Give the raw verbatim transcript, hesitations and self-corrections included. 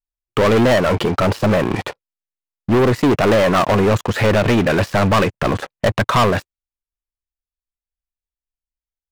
Tuo oli Leenankin kanssa mennyt. Juuri siitä Leena oli joskus heidän riidellessään valittanut, että Kalle